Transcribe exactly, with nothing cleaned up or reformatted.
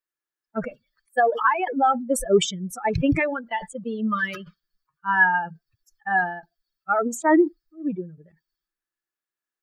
Okay. So I love this ocean. So I think I want that to be my, uh, uh, are we started? What are we doing over there?